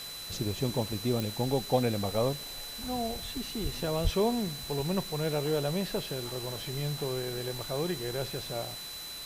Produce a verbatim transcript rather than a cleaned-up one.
situación conflictiva en el Congo con el embajador? No, sí, sí, se avanzó en por lo menos poner arriba de la mesa, o sea, el reconocimiento de, del embajador, y que gracias a,